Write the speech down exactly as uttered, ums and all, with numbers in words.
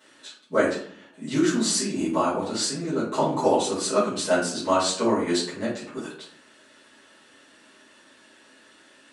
Wait, you shall see by what a singular concourse of circumstances my story is connected with it.